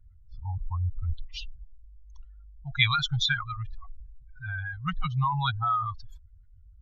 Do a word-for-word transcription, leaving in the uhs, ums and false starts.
all fine printers. Okay, let's go and set up the router. Uh, routers normally have